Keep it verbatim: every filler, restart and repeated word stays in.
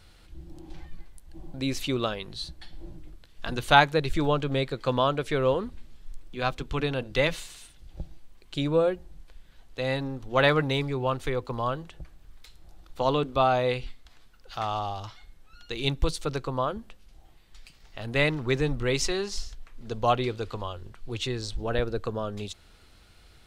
these few lines. And the fact that if you want to make a command of your own, you have to put in a def keyword, then whatever name you want for your command, followed by uh, the inputs for the command, and then within braces the body of the command, which is whatever the command needs.